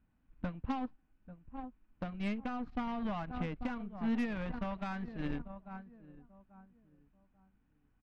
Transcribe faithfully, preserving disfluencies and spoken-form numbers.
等泡等泡等年糕稍软且酱汁略微收干时，